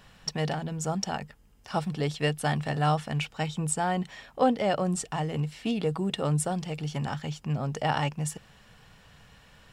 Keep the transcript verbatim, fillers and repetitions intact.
mit einem Sonntag. Hoffentlich wird sein Verlauf entsprechend sein und er uns allen viele gute und sonntägliche Nachrichten und Ereignisse